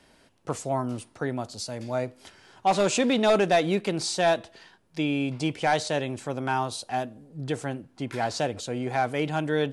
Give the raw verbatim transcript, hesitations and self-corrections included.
performs pretty much the same way. Also, it should be noted that you can set the D P I settings for the mouse at different D P I settings. So you have eight hundred,